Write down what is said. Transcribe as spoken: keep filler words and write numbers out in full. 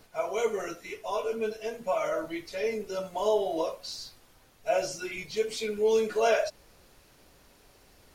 However, the Ottoman Empire retained the Mameluks as the Egyptian ruling class.